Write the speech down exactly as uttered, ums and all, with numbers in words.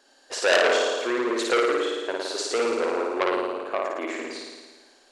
established three newspapers, and sustained them with money and contributions.